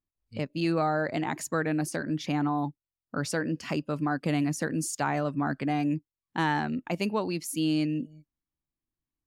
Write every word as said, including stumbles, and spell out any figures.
If you are an expert in a certain channel or a certain type of marketing, a certain style of marketing, um, I think what we've seen